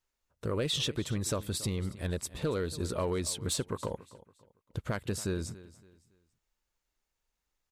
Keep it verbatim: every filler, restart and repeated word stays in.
The relationship between self-esteem and its pillars is always reciprocal. The practice is